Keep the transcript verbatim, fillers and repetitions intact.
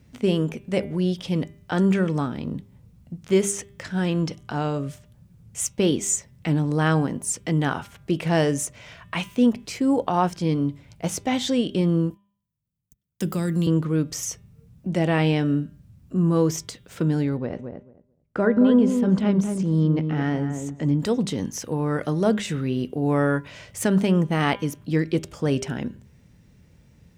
think that we can underline this kind of space and allowance enough, because I think too often, especially in the gardening groups that I am most familiar with, gardening is sometimes seen as an indulgence or a luxury or something that is your it's playtime.